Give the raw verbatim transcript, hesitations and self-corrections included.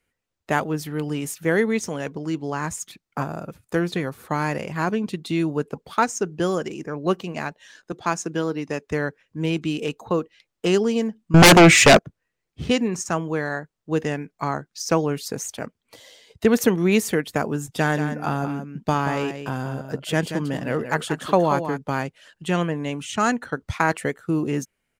that was released very recently, I believe last uh, Thursday or Friday, having to do with the possibility, they're looking at the possibility that there may be a, quote, alien mothership hidden somewhere within our solar system. There was some research that was done, done um, by, by uh, a, gentleman, a gentleman, or actually, actually co-authored co-authored by a gentleman named Sean Kirkpatrick, who is